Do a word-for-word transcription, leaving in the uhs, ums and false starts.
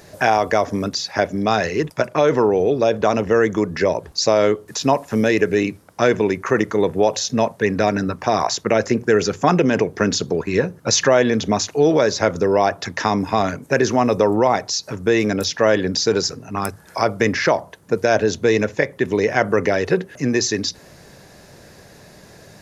our governments have made, but overall they've done a very good job. So it's not for me to be overly critical of what's not been done in the past, but I think there is a fundamental principle here. Australians must always have the right to come home. That is one of the rights of being an Australian citizen, and I, I've been shocked that that has been effectively abrogated in this instance.